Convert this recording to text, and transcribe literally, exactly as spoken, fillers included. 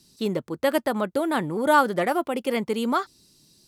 இந்த புத்தகத்த மட்டும் நான் நூறாவது தடவ படிக்கிறேன் தெரியுமா?